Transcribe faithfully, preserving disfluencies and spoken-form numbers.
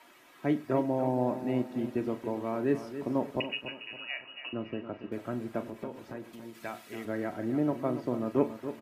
はい、どうも、ねえ聞いてぞこがです。このポロポロの生活で感じたこと、最近見た映画やアニメの感想など、